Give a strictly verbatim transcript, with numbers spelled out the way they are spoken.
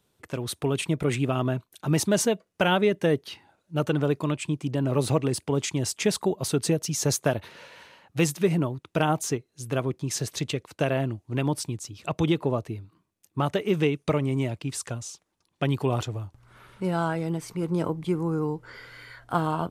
kterou společně prožíváme. A my jsme se právě teď na ten velikonoční týden rozhodli společně s Českou asociací sester vyzdvihnout práci zdravotních sestřiček v terénu, v nemocnicích a poděkovat jim. Máte i vy pro ně nějaký vzkaz? Paní Kolářová. Já je nesmírně obdivuju a